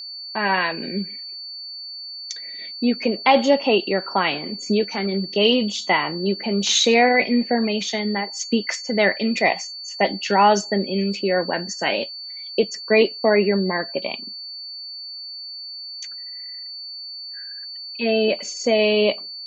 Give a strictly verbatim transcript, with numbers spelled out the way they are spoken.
um, you can educate your clients, you can engage them, you can share information that speaks to their interests, that draws them into your website. It's great for your marketing. A, say,